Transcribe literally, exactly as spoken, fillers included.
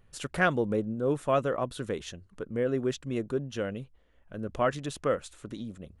Mister Campbell made no farther observation, but merely wished me a good journey, and the party dispersed for the evening.